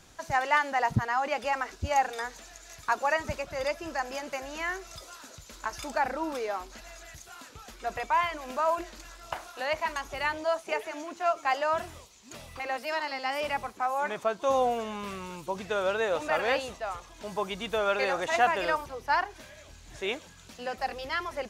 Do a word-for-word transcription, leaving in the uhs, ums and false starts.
Se ablanda, la zanahoria queda más tierna. Acuérdense que este dressing también tenía azúcar rubio. Lo preparan en un bowl, lo dejan macerando. Si hace mucho calor, me lo llevan a la heladera, por favor. Me faltó un poquito de verdeo, un ¿sabes? Verdeíto. Un poquitito de verdeo. Que ya te lo vamos a usar. ¿Sí? Lo terminamos el